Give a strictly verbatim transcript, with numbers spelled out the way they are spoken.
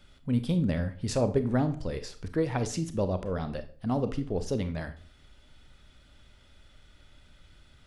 When he came there, he saw a big round place with great high seats built up around it, and all the people sitting there.